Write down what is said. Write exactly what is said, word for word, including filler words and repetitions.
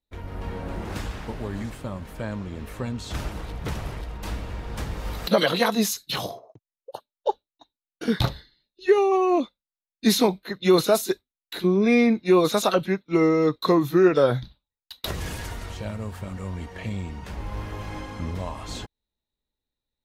But where you found family and friends. Non mais regardez ça. Yo. Yo. Ils sont yo ça c'est clean. Yo ça ça aurait pu être le cover là. Shadow found only pain and loss.